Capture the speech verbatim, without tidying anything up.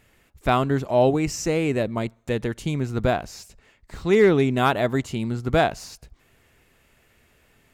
Founders always say that my that their team is the best. Clearly, not every team is the best.